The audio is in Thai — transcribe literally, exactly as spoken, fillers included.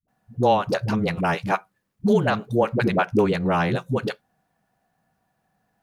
ก่อนจะทำอย่างไรครับผู้นำควรปฏิบัติตัวอย่างไรและควรจะ